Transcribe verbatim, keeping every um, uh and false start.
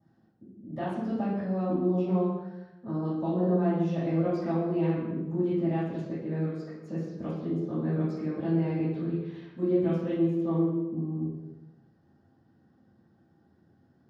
Dá sa to tak, e, možno, e, pomenovať, že Európska únia bude teraz, respektíve Európsk cez prostredníctvom Európskej obrannej agentúry bude prostredníctvom, mm